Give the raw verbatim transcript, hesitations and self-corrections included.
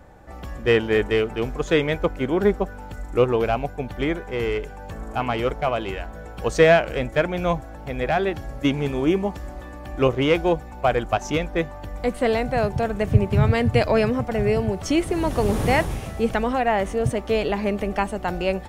de, de, de, de un procedimiento quirúrgico los logramos cumplir eh, a mayor cabalidad. O sea, en términos generales, disminuimos los riesgos para el paciente. Excelente, doctor. Definitivamente hoy hemos aprendido muchísimo con usted y estamos agradecidos. Sé que la gente en casa también